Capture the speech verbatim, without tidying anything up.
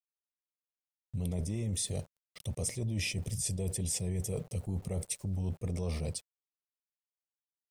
Мы надеемся, что последующие председатели Совета такую практику будут продолжать.